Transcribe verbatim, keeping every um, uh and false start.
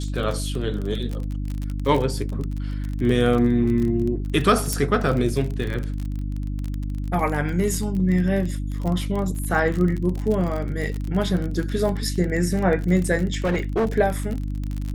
j'étais surélevé. En vrai, c'est cool. Mais, euh... et toi, ce serait quoi ta maison de tes rêves? Alors, la maison de mes rêves, franchement, ça évolue beaucoup. Hein, mais moi, j'aime de plus en plus les maisons avec mezzanine, tu vois, les hauts plafonds.